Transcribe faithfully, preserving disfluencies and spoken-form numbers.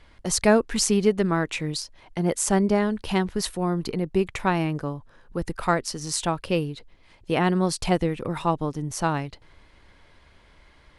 A scout preceded the marchers, and at sundown camp was formed in a big triangle, with the carts as a stockade, the animals tethered or hobbled inside.